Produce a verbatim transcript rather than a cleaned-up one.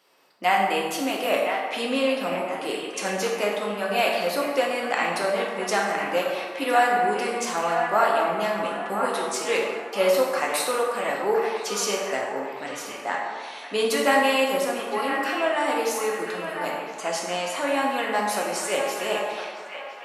난 내 팀에게 비밀 경호국이 전직 대통령의 계속되는 안전을 보장하는 데 필요한 모든 자원과 역량 및 보호 조치를 계속 갖추도록 하라고 지시했다고 말했습니다. 민주당의 대선 후보인 카멀라 해리스 부통령은 자신의 사회학 연락 서비스 X에